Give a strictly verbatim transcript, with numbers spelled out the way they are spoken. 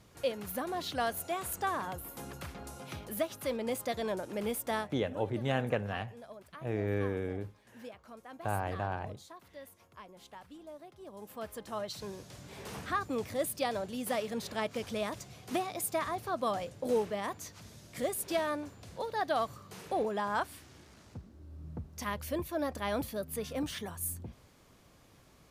Im Sommerschloss der Stars sechzehn Ministerinnen und Minister เปลี่ยน opinion กันนะเออ Wer kommt am besten an und schafft es, eine stabile Regierung vorzutäuschen? Haben Christian und Lisa ihren Streit geklärt? Wer ist der Alpha-Boy? Robert? Christian? Oder doch Olaf? Tag fünfhundertdreiundvierzig im Schloss.